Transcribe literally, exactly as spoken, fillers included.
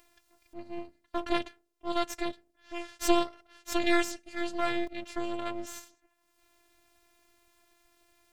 Mm-hmm. Oh, good. Well, that's good. So, so here's here's my intro, and I was